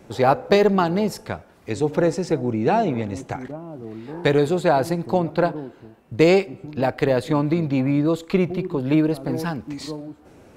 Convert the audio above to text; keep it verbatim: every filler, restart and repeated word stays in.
sociedad permanezca. Eso ofrece seguridad y bienestar. Pero eso se hace en contra de la creación de individuos críticos, libres, pensantes.